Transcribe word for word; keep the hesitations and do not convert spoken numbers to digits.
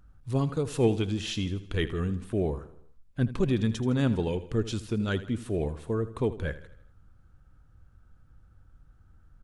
Vanka folded a sheet of paper in four and put it into an envelope purchased the night before for a kopeck.